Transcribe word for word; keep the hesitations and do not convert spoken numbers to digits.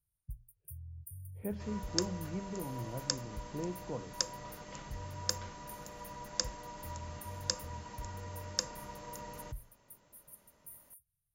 Hersey fue un miembro honorario del Clay College.